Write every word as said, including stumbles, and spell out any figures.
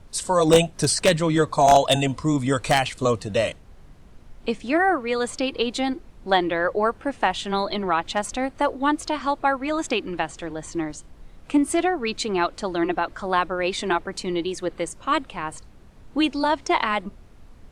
for a link to schedule your call and improve your cash flow today. If you're a real estate agent, lender, or professional in Rochester that wants to help our real estate investor listeners, consider reaching out to learn about collaboration opportunities with this podcast. We'd love to add